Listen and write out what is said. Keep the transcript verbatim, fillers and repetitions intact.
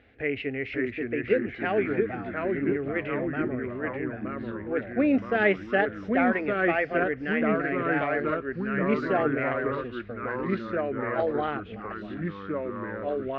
patient issues that they didn't tell you about in the original memory foam. With queen-size sets starting at five hundred ninety-nine dollars, we sell mattresses for a lot less. A lot